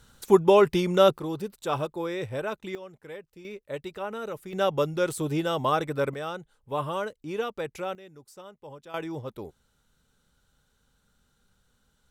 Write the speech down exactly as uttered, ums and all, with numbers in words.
Football ટીમના ક્રોધિત ચાહકોએ Heraklion, ક્રેટથી એટિકાના Rafina બંદર સુધીના માર્ગ દરમિયાન વહાણ 'ઇરાપેટ્રા'ને નુકસાન પહોંચાડ્યું હતું.